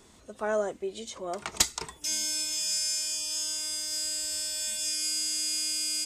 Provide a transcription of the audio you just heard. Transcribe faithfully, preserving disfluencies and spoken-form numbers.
the Firelight B G twelve.